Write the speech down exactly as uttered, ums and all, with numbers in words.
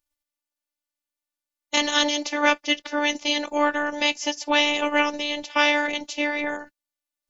An uninterrupted Corinthian order makes its way around the entire interior.